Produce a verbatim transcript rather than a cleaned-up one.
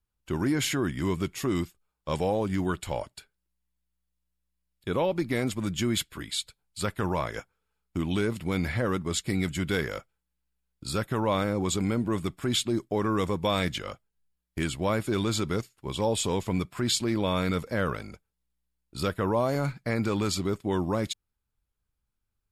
to reassure you of the truth of all you were taught. It all begins with a Jewish priest, Zechariah, who lived when Herod was king of Judea. Zechariah was a member of the priestly order of Abijah. His wife Elizabeth was also from the priestly line of Aaron. Zechariah and Elizabeth were righteous.